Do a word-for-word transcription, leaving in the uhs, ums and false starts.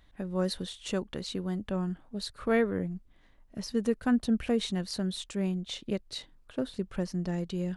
Her voice was choked as she went on, was quavering, as with the contemplation of some strange, yet closely present idea.